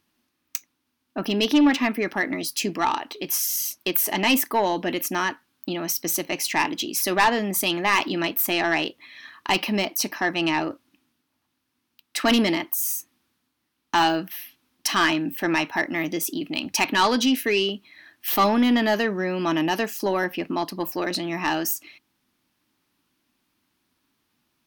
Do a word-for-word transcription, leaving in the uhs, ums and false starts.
Okay, making more time for your partner is too broad. It's it's a nice goal, but it's not, you know, a specific strategy. So rather than saying that, you might say, all right, I commit to carving out twenty minutes of time for my partner this evening. Technology free, phone in another room, on another floor if you have multiple floors in your house.